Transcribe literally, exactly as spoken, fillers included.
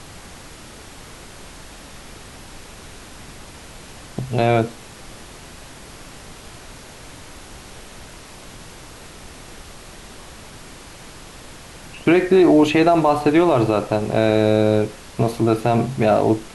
Evet. Sürekli o şeyden bahsediyorlar zaten. Ee, nasıl desem ya, o